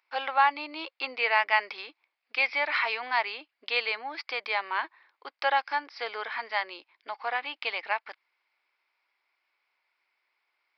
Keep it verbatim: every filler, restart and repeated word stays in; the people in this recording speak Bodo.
हल्द्वानीनि इन्दिरा गान्धी गेजेर हायुंआरि गेलेमु स्टेडियामा उत्तराखन्ड जोलुर हान्जानि नखरारि गेलेग्रा फोथार।